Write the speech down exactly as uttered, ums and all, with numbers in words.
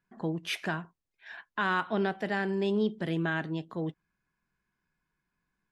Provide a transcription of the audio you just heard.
koučka a ona teda není primárně kouč.